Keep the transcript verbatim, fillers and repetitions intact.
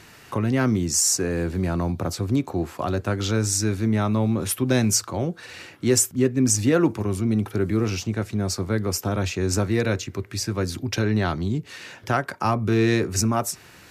szkoleniami, z wymianą pracowników, ale także z wymianą studencką. Jest jednym z wielu porozumień, które Biuro Rzecznika Finansowego stara się zawierać i podpisywać z uczelniami, tak aby wzmacniać